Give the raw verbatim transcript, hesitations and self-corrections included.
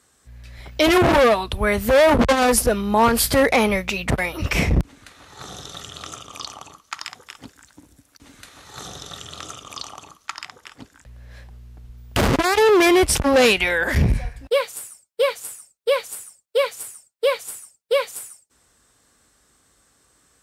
In a world where there was the Monster Energy drink. Twenty minutes later. Yes, yes, yes, yes, yes, yes.